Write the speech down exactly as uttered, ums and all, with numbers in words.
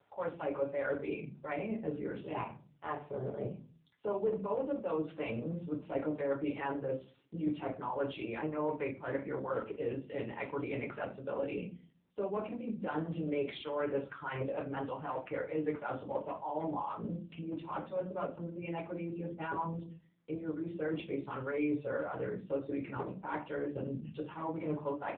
course, psychotherapy, right, as you were saying. Yeah, absolutely. So with both of those things, with psychotherapy and this new technology, I know a big part of your work is in equity and accessibility. So what can be done to make sure this kind of mental health care is accessible to all moms? Can you talk to us about some of the inequities you've found in your research based on race or other socioeconomic factors, and just how are we going to close that